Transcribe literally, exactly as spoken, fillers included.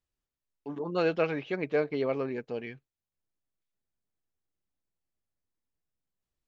uno de otra religión y tengo que llevarlo obligatorio.